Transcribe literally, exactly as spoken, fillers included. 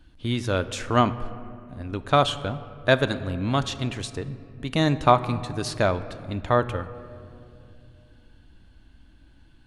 He's a trump, and Lukashka, evidently much interested, began talking to the scout in Tartar.